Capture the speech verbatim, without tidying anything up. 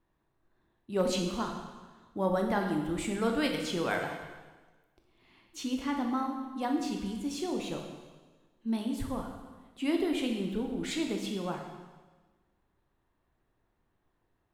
有情况，我闻到影族巡逻队的气味了。其他的猫扬起鼻子嗅嗅，没错，绝对是影族武士的气味。